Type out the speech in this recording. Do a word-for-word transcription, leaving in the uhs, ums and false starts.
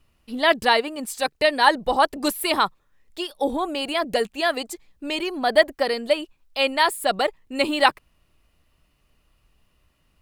ਮੈਂ driving instructor ਨਾਲ ਬਹੁਤ ਗੁੱਸੇ ਹਾਂ ਕੀ ਉਹ ਮੇਰੀਆਂ ਗ਼ਲਤੀਆਂ ਵਿੱਚ ਮੇਰੀ ਮਦਦ ਕਰਨ ਲਈ ਇੰਨਾ ਸਬਰ ਨਹੀਂ ਰੱਖ